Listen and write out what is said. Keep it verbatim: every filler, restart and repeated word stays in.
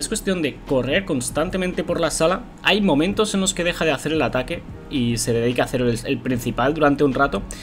Es cuestión de correr constantemente por la sala. Hay momentos en los que deja de hacer el ataque y se dedica a hacer el, el principal durante un rato.